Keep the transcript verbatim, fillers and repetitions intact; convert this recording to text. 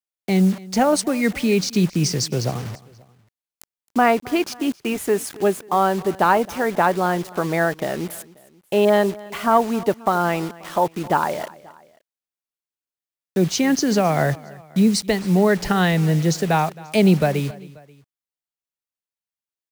And tell us what your PhD thesis was on. My PhD thesis was on the dietary guidelines for Americans and how we define healthy diet. So chances are you've spent more time than just about anybody